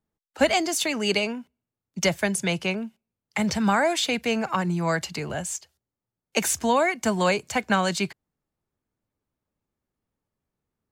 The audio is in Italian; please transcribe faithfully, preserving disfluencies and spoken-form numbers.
Put industry-leading, difference-making, and tomorrow-shaping on your to-do list. Explore Deloitte Technology